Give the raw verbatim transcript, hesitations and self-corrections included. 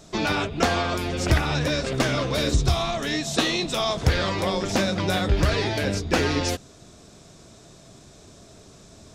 Not know, the sky is filled with story scenes of heroes in their greatest days.